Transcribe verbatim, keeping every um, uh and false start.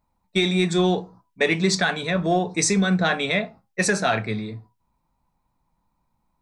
के लिए जो मेरिट लिस्ट आनी है वो इसी मंथ आनी है एसएसआर के लिए।